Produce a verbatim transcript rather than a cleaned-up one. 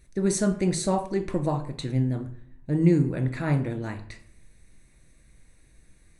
There was something softly provocative in them, a new and kinder light.